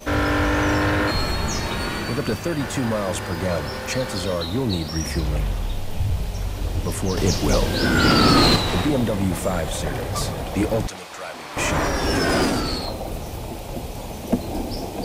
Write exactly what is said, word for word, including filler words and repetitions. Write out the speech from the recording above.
With up to thirty-two miles per gallon, chances are you'll need refueling before it will. The B M W five Series, the ultimate driving machine.